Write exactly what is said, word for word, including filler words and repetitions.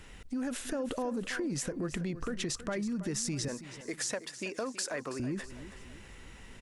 You have felled all the trees that were to be purchased by you this season, except the oaks, I believe.